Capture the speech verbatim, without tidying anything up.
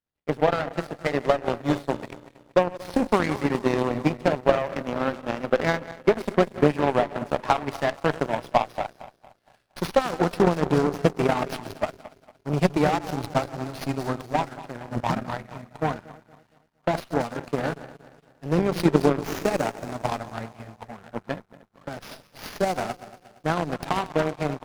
is what our anticipated level of use will be. So it's super easy to do and detailed well in the owner's manual. But Aaron, give us a quick visual reference of how we set, first of all, spot size. To start, what you want to do is hit the options button. When you hit the options button, you'll see the word water care in the bottom right-hand corner. Press water care, and then you'll see the word setup in the bottom right-hand corner. Okay. Press setup. Now in the top right-hand